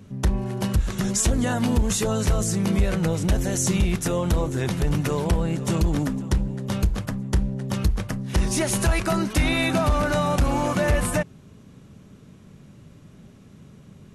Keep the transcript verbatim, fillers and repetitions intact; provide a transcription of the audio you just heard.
Son ya muchos los inviernos, necesito, no dependo y tú. Si estoy contigo, no dudes de